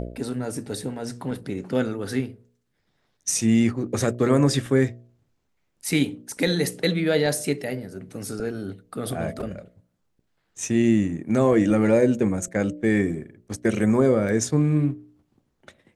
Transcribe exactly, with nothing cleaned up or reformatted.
que es una situación más como espiritual, algo así. Sí, ju- o sea, tu hermano sí fue. Sí, es que él, est- él vivió allá siete años, entonces él conoce un Ah, montón. claro. Sí, no, y la verdad el temazcal te, pues te renueva. Es un,